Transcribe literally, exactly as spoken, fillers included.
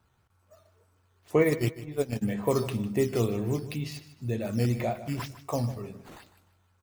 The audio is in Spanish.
Fue elegido en el mejor quinteto de rookies de la America East Conference.